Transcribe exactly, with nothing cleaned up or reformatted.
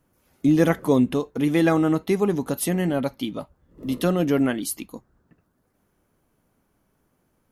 Il racconto rivela una notevole vocazione narrativa, di tono giornalistico.